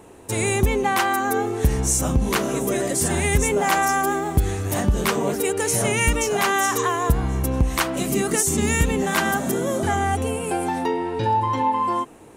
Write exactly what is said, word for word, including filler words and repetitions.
See me now. Somewhere if where you the time see me now. And the Lord if you could see me now. If you could see me now.